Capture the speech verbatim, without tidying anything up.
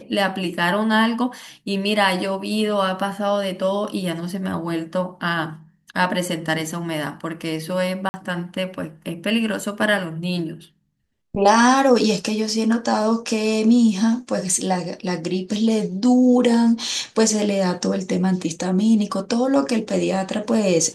le aplicaron algo y mira, ha llovido, ha pasado de todo y ya no se me ha vuelto a, a presentar esa humedad, porque eso es bastante, pues, es peligroso para los niños. Claro, y es que yo sí he notado que mi hija, pues la- las gripes le duran, pues se le da todo el tema antihistamínico, todo lo que el pediatra pues